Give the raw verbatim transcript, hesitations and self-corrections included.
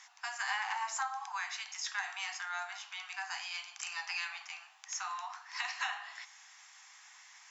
Because I, I have someone who actually described me as a rubbish bin because I eat anything, I take everything. So